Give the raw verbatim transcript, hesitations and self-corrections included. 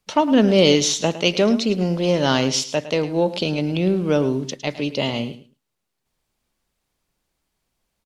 Problem is that they don't even realize that they're walking a new road every day.